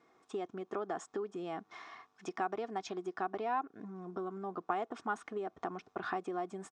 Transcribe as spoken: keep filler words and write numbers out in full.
от метро до студии. В декабре, в начале декабря было много поэтов в Москве, потому что проходил одиннадцатый